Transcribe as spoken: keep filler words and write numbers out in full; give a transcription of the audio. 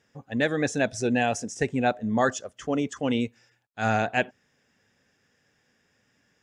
I never miss an episode now since taking it up in March of twenty twenty uh, at